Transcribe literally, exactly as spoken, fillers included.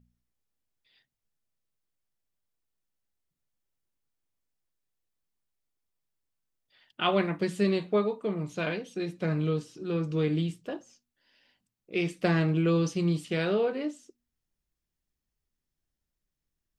Ah, bueno, pues en el juego, como sabes, están los, los duelistas, están los iniciadores.